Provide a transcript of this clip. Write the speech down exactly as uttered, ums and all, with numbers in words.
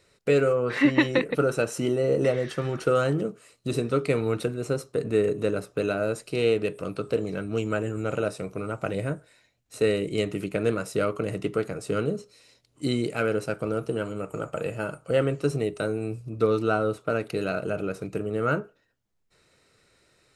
Pero sí, pero o sea, sí le, le han hecho mucho daño. Yo siento que muchas de esas pe- de, de las peladas que de pronto terminan muy mal en una relación con una pareja se identifican demasiado con ese tipo de canciones. Y a ver, o sea, cuando uno termina muy mal con la pareja, obviamente se necesitan dos lados para que la, la relación termine mal.